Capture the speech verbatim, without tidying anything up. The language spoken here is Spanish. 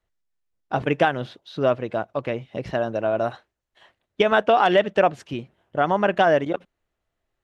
Africanos, Sudáfrica. Ok, excelente, la verdad. ¿Quién mató a Lev Trotsky? Ramón Mercader, yo.